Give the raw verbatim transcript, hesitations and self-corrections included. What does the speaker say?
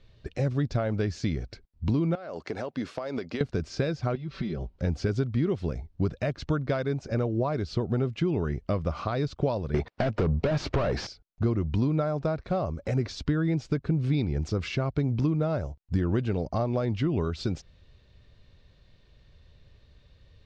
every time they see it. Blue Nile can help you find the gift that says how you feel and says it beautifully, with expert guidance and a wide assortment of jewelry of the highest quality at the best price. Go to Blue Nile dot com and experience the convenience of shopping Blue Nile, the original online jeweler since